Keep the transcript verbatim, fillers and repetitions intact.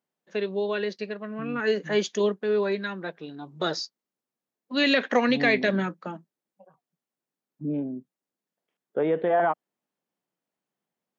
फिर वो वाले स्टिकर बनवा लेना, स्टोर पे भी वही नाम रख लेना बस, वो इलेक्ट्रॉनिक आइटम है आपका। हम्म तो ये तो यार